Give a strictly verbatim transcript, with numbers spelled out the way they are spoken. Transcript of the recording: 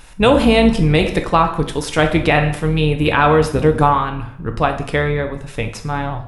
No hand can make the clock which will strike again for me the hours that are gone, replied the carrier with a faint smile.